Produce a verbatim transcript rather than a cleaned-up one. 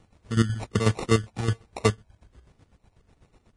Регистрация средств.